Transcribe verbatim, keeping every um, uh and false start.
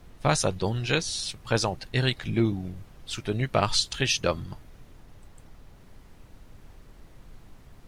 Face à Donges se présente Eric Lew, soutenu par Strijdom.